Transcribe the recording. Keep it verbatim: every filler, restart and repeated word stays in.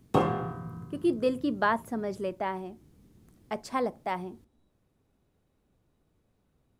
क्योंकि दिल की बात समझ लेता है, अच्छा लगता है।